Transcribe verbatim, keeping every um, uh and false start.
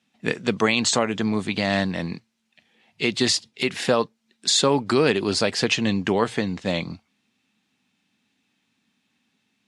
the, the brain started to move again, and it just, it felt so good. It was like such an endorphin thing.